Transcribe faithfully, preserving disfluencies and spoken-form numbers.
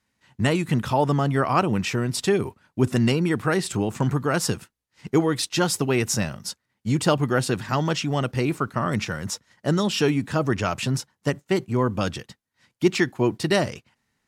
Now you can call them on your auto insurance too with the Name Your Price tool from Progressive. It works just the way it sounds. You tell Progressive how much you want to pay for car insurance, and they'll show you coverage options that fit your budget. Get your quote today